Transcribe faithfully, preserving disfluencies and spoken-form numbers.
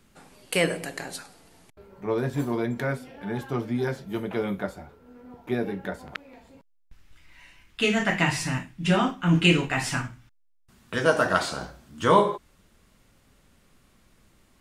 quédate a casa. Rodenses y rodencas, en estos días yo me quedo en casa. Quédate en casa. Queda't a casa, jo em quedo a casa. Queda't a casa, jo